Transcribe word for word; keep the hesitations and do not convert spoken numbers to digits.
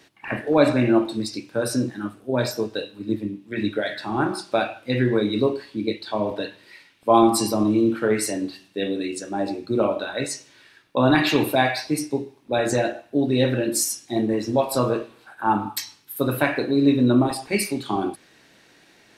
have always been an optimistic person, and I've always thought that we live in really great times, but everywhere you look, you get told that violence is on the increase and there were these amazing good old days. Well, in actual fact, this book lays out all the evidence, and there's lots of it, um, for the fact that we live in the most peaceful times.